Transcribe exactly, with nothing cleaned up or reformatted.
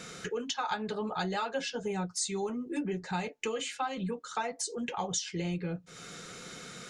Unter anderem allergische Reaktionen, Übelkeit, Durchfall, Juckreiz und Ausschläge.